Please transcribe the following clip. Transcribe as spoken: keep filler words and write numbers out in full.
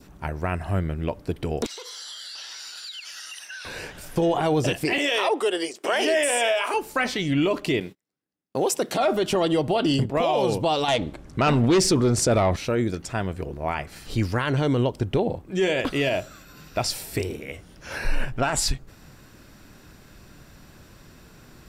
I ran home and locked the door. Thought I was a fit. Yeah. How good are these braids? Yeah, how fresh are you looking? What's the curvature on your body? Bro. Pause, but like... Man whistled and said, I'll show you the time of your life. He ran home and locked the door. Yeah, yeah. That's fair. That's...